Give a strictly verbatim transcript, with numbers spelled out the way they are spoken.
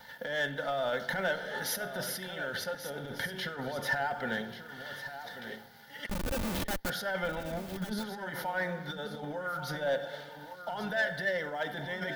and uh, kind of set the scene or set the, the picture of what's happening. In chapter seven, this is where we find the, the words that on that day, right, the day that